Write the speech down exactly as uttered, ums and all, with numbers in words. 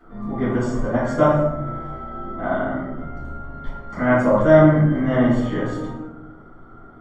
We'll give this the next stuff. Um, and that's all of them, and then it's just